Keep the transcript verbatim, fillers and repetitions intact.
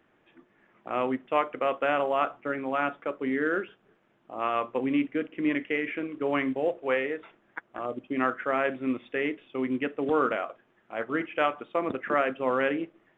Uh, we've talked about that a lot during the last couple of years, uh, but we need good communication going both ways uh, between our tribes and the states so we can get the word out. I've reached out to some of the tribes already